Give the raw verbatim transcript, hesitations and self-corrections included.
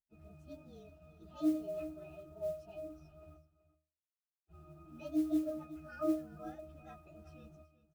to continue behaving in this way or change. Many people have come and worked with us at Intuitive